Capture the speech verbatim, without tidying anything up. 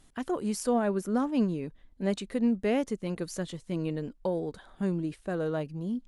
I thought you saw I was loving you, and that you couldn't bear to think of such a thing in an old, homely fellow like me.